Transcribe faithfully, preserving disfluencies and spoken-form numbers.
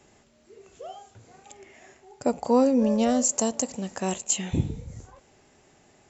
какой у меня остаток на карте